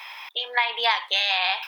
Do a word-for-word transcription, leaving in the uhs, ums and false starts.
ทีมอะไรดีอะแก